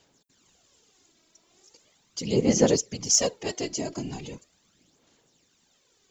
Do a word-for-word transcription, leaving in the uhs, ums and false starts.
телевизор из пятьдесят пятой диагональю